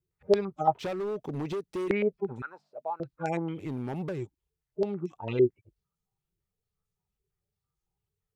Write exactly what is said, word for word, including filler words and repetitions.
Film काकशालूक मुझे तेरी once upon a time in Mumbai तुम जो आए थे।